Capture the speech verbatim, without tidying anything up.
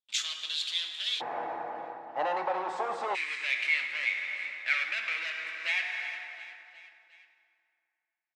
Trump and his campaign. And anybody associated with that campaign. Now remember that that